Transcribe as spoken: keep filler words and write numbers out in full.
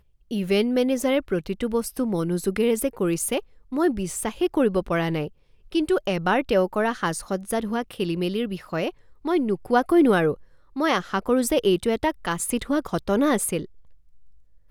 Event মেনেজাৰে প্ৰতিটো বস্তু মনোযোগেৰে যে কৰিছে মই বিশ্বাসেই কৰিব পৰা নাই, কিন্তু এবাৰ তেওঁ কৰা সাজ সজ্জাত হোৱা খেলিমেলিৰ বিষয়ে মই নোকোৱাকৈ নোৱাৰো। মই আশা কৰোঁ যে এইটো এটা কাচিৎ হোৱা ঘটনা আছিল।